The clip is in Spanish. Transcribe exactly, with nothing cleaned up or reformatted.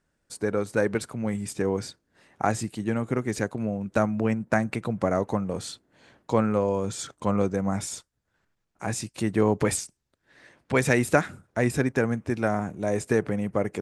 de los divers como dijiste vos. Así que yo no creo que sea como un tan buen tanque comparado con los, con los, con los demás. Así que yo, pues, pues ahí está. Ahí está literalmente la, la este de Penny Parker.